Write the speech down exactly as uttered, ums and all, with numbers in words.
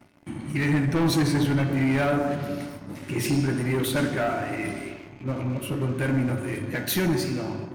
Y desde entonces es una actividad que siempre he tenido cerca, eh, no, no solo en términos de, de acciones, sino